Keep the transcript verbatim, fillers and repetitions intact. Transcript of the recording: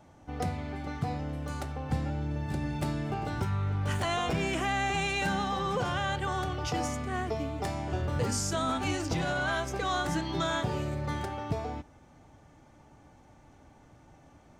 Hey, hey, oh, why don't you stay? This song is just yours and mine.